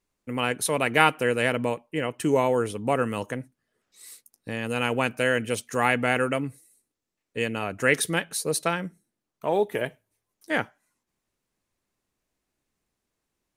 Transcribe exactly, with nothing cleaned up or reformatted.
And when I, so when I got there, they had about, you know, two hours of buttermilking. And then I went there and just dry battered them in uh, Drake's mix this time. Oh, okay. Yeah.